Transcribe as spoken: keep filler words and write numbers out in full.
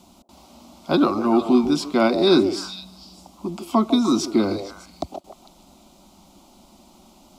I don't know who this guy is. Who the fuck is this guy?